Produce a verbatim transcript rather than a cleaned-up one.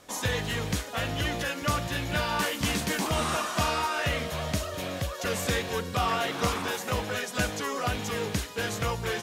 Save you, and you cannot deny he's been worth the fight. Just say goodbye, 'cause there's no place left to run to. There's no place.